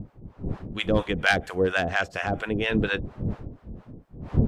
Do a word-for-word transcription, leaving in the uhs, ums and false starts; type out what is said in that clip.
we don't get back to where that has to happen again. But it,